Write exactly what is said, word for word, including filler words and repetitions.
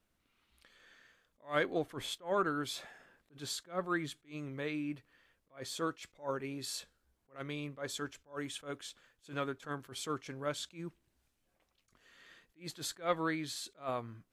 All right, well, for starters, the discoveries being made by search parties. What I mean by search parties, folks, it's another term for search and rescue. These discoveries um,